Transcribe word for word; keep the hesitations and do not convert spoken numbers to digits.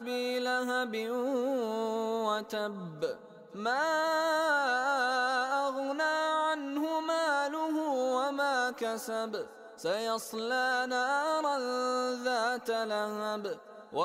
أبي لهب وتب ما أغنى عنه ماله وما كسب سيصلى نارا ذات لهب